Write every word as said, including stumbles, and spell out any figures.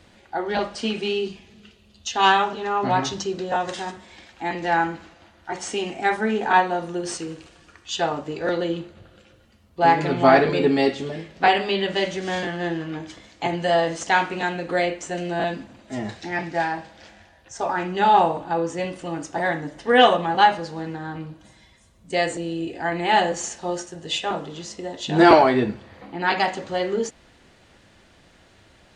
a real T V child, you know, mm-hmm. watching T V all the time. And um, I've seen every I Love Lucy show, the early black Even and the white. Vitamin Benjamin. Vitamin Benjamin, and, and the Stomping on the Grapes, and the yeah. and uh, so I know I was influenced by her. And the thrill of my life was when um, Desi Arnaz hosted the show. Did you see that show? No, I didn't. And I got to play Lucy.